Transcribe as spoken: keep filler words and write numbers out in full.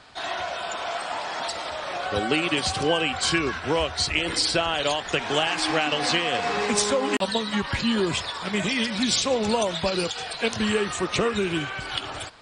The lead is twenty-two. Brooks inside off the glass, rattles in. It's so among your peers. I mean, he, he's so loved by the N B A fraternity.